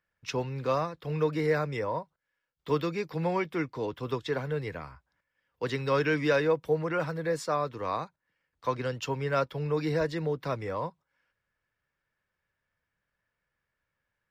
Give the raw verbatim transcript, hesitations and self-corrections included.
좀가 동록이 해하며 도둑이 구멍을 뚫고 도둑질하느니라. 오직 너희를 위하여 보물을 하늘에 쌓아두라. 거기는 좀이나 동록이 해하지 못하며